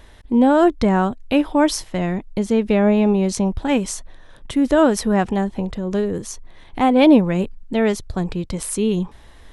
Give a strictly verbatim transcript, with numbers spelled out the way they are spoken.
No doubt, a horse fair is a very amusing place to those who have nothing to lose. At any rate, there is plenty to see.